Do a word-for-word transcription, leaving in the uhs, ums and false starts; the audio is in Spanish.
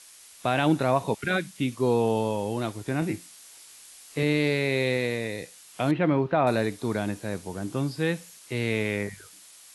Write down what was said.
para un trabajo práctico o una cuestión así. Eh, a mí ya me gustaba la lectura en esa época, entonces... eh,